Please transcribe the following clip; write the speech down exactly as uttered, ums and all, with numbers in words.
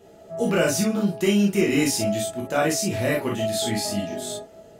O Brasil não tem interesse em disputar esse recorde de suicídios.